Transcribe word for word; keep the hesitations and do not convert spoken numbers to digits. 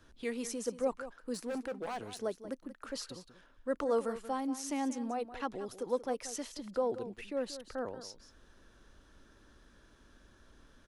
Here he sees a brook whose limpid waters, like liquid crystal, ripple over fine sands and white pebbles that look like sifted gold and purest pearls.